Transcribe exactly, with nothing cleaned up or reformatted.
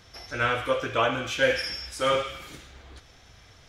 and I've got the diamond shape. So